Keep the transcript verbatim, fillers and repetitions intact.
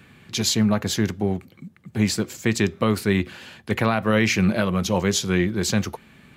It just seemed like a suitable piece that fitted both the, the collaboration element of it, so the, the central